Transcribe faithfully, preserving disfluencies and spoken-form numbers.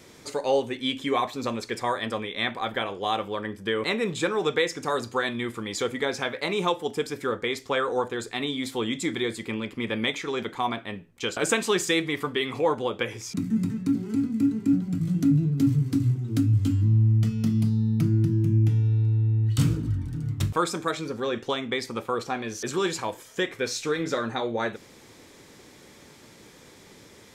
For all of the E Q options on this guitar and on the amp, I've got a lot of learning to do. And in general, the bass guitar is brand new for me, so if you guys have any helpful tips if you're a bass player, or if there's any useful YouTube videos you can link me, then make sure to leave a comment and just essentially save me from being horrible at bass. First impressions of really playing bass for the first time is, is really just how thick the strings are and how wide the